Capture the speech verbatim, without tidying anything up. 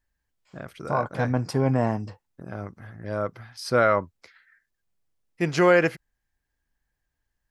after that. All coming to an end. Yep, yep. So enjoy it if